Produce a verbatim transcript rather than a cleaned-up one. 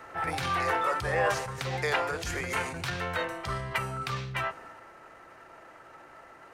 be in the nest in the tree.